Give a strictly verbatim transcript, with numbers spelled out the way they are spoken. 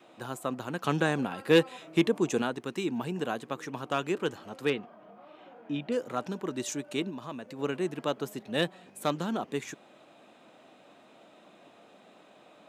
දහස් සන්ධාන කණ්ඩායම් නායක හිටපු ජනාධිපති මහින්ද රාජපක්ෂ මහතාගේ ප්‍රධානත්වයෙන් ඊට රත්නපුර දිස්ත්‍රික්කයෙන් මහා මැතිවරණයට ඉදිරිපත්ව සිටින සන්ධාන අපේක්ෂක